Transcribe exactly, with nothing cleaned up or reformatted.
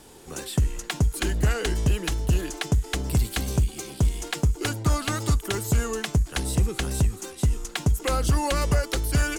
Большие. Цикаю ими гири. Гири, гири, гири, гири. И кто же тут красивый? Красивый, красивый, красивый. Спрошу об этом Сири.